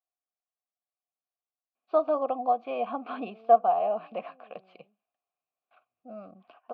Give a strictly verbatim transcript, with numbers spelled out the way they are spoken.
없어서 그런 거지 한번 있어 봐요. 내가 그러지. 음.